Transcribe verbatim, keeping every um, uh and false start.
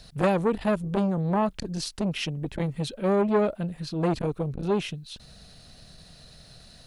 there would have been a marked distinction between his earlier and his later compositions.